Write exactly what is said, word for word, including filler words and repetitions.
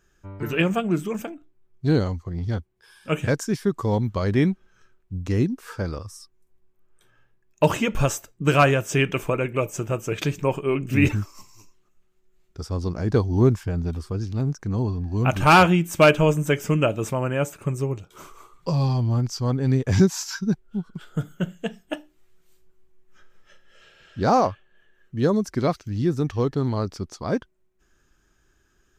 Willst du anfangen? Willst du anfangen? Ja, ja, fange ich an. Okay. Herzlich willkommen bei den Gamefellas. Auch hier passt drei Jahrzehnte vor der Glotze tatsächlich noch irgendwie. Das war so ein alter Röhrenfernseher, das weiß ich ganz genau. So ein Röhren- Atari zweitausendsechshundert, das war meine erste Konsole. Oh Mann, es war ein N E S. Ja, wir haben uns gedacht, wir sind heute mal zu zweit.